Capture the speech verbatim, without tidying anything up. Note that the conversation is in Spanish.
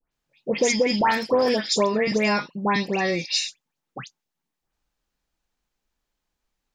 Es el del Banco de los Pobres de Bangladesh.